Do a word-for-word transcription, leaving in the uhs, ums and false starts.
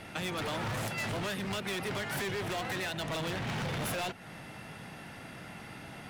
ही बताऊँ, और मैं हिम्मत नहीं हुई थी, बट फिर भी ब्लॉग के लिए आना पड़ा मुझे। फिलहाल